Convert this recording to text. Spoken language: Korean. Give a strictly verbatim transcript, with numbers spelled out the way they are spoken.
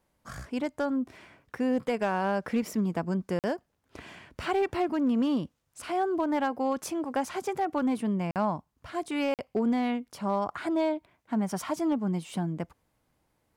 이랬던 그때가 그립습니다. 문득. 팔일팔구 님이 사연 보내라고 친구가 사진을 보내줬네요. 파주에 오늘 저 하늘 하면서 사진을 보내주셨는데